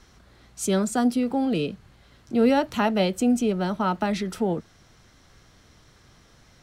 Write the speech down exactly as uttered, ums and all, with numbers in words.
行三鞠躬礼。纽约台北经济文化办事处